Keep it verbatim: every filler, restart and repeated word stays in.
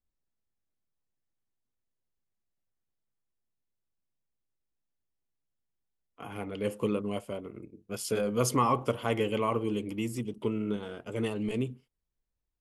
انا ليا في كل انواع فعلا، بس بسمع اكتر حاجه غير العربي والانجليزي بتكون اغاني الماني.